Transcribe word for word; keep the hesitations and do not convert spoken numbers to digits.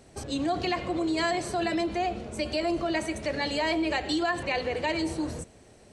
Y no que las comunidades solamente se queden con las externalidades negativas de albergar en sus